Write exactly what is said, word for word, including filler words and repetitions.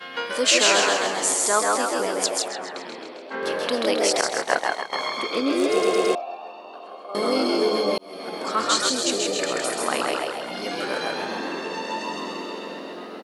The Charlotte and the stealthy glimpse Captain Lake started up. The infinity only consciously choosing towards the light.